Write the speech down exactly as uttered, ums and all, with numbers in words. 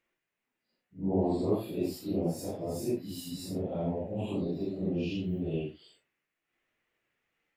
Morozov exprime un certain scepticisme à l'encontre des technologies numériques.